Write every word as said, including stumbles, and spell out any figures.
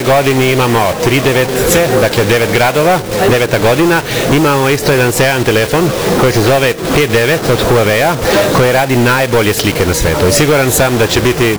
godini imamo tri devetce, dakle devet gradova, deveta godina. Imamo isto jedan sjajan telefon koji se zove P devet od Huawei-a, koji radi najbolje slike na svetu. I siguran sam da će biti